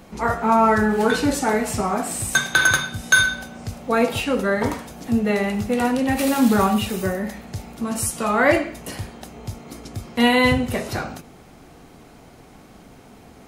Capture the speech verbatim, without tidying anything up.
our, our Worcestershire sauce, white sugar, and then kailangan natin ng brown sugar, mustard, and ketchup.